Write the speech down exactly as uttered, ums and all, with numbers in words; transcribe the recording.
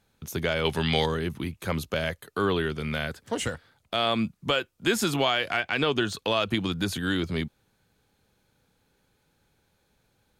It's the guy over more if he comes back earlier than that. For sure. Um, but this is why I, I know there's a lot of people that disagree with me.